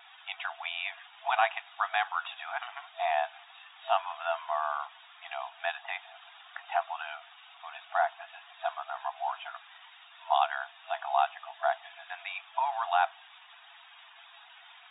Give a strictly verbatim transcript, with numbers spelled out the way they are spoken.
interweave when I can remember to do it, and some of them are, you know, meditative, contemplative Buddhist practices, and some of them are more sort of modern psychological practices, and the overlap